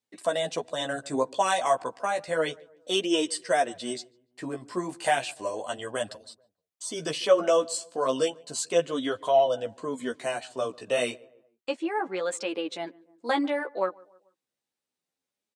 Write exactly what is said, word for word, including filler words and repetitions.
financial planner to apply our proprietary eighty-eight strategies to improve cash flow on your rentals. See the show notes for a link to schedule your call and improve your cash flow today. If you're a real estate agent, lender, or